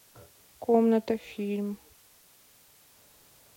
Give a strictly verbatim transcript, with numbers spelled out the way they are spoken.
комната фильм